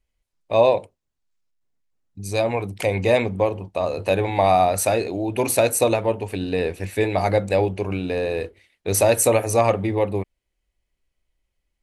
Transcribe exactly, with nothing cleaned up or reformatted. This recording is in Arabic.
اه، زامر كان جامد برضو، بتاع تقريبا مع سعيد، ودور سعيد صالح برضو في ال- في الفيلم عجبني أوي الدور اللي اللي سعيد صالح ظهر بيه برضو.